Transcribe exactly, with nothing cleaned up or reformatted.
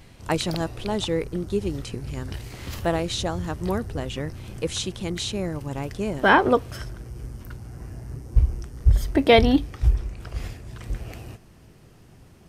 I shall have pleasure in giving to him, but I shall have more pleasure if she can share what I give. That looks spaghetti.